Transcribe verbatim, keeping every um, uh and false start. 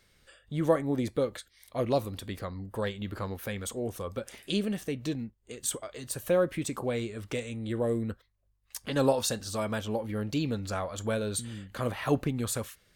You writing all these books, I would love them to become great and you become a famous author. But even if they didn't, it's it's a therapeutic way of getting your own, in a lot of senses, I imagine, a lot of your own demons out, as well as mm. kind of helping yourself